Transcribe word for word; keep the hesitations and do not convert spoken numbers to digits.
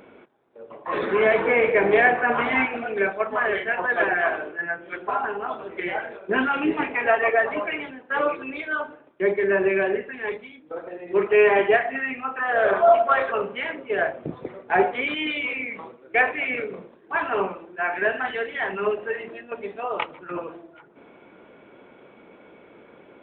Sí, hay que cambiar también la forma de ser de, la, de las personas, ¿no? Porque no es lo mismo que la legalicen en Estados Unidos que que la legalicen aquí, porque allá tienen otro tipo de conciencia. Aquí casi, bueno, la gran mayoría, no estoy diciendo que todos, pero